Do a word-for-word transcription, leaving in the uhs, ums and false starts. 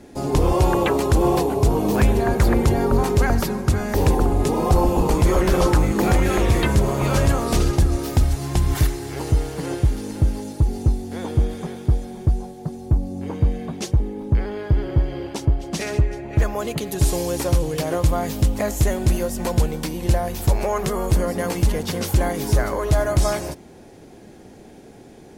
S M B us more money be life. From on road, now we catching flies. A whole lot of fun.